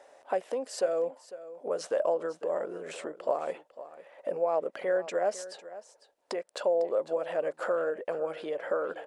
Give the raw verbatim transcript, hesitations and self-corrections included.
I think so, was the elder brother's reply. And while the pair dressed, Dick told of what had occurred and what he had heard.